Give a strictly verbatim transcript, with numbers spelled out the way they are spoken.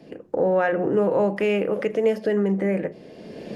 o algo, no, o qué, o qué tenías tú en mente de la...